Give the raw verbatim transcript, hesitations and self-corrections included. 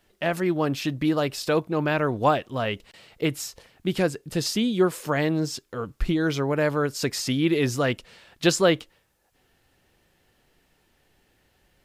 everyone should be like stoked no matter what. Like, it's because to see your friends or peers or whatever succeed is like, just like,